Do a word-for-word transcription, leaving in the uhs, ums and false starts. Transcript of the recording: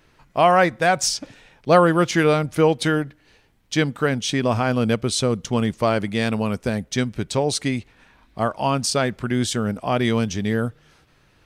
All right, that's Larry Richert Unfiltered. Jim Krenn, Sheila Hyland, episode twenty-five. Again, I want to thank Jim Patulski, our on-site producer and audio engineer.